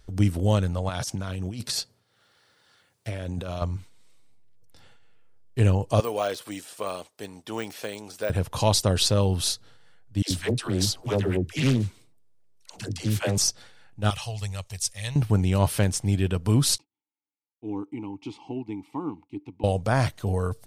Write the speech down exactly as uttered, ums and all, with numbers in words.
we've won in the last nine weeks. And, um, you know, otherwise we've uh, been doing things that have cost ourselves these victories, whether it be the defense not holding up its end when the offense needed a boost, or, you know, just holding firm, get the ball back, or